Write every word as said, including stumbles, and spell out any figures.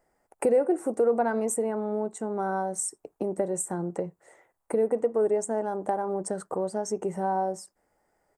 Creo que el futuro para mí sería mucho más interesante. Creo que te podrías adelantar a muchas cosas y quizás